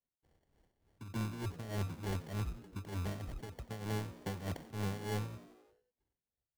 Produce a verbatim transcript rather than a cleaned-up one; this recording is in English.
Do you have your best present planning for that scenario?